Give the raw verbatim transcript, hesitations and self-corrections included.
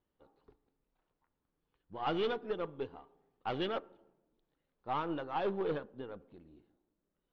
वाज़िनत ले रब्बिहा, अज़िनत कान लगाए हुए है अपने रब के लिए,